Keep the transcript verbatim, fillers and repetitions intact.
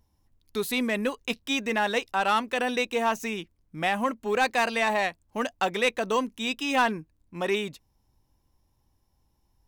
ਤੁਸੀਂ ਮੈਨੂੰ ਇੱਕੀ ਦਿਨਾਂ ਲਈ ਆਰਾਮ ਕਰਨ ਲਈ ਕਿਹਾ ਸੀ, ਮੈਂ ਹੁਣ ਪੂਰਾ ਕਰ ਲਿਆ ਹੈ ਹੁਣ ਅਗਲੇ ਕਦੋਂਮ ਕੀ ਕੀ ਹਨ? ਮਰੀਜ਼